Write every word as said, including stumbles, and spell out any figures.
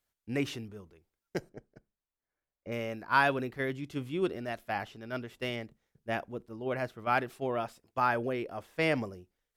nation building. And I would encourage you to view it in that fashion and understand that what the Lord has provided for us by way of family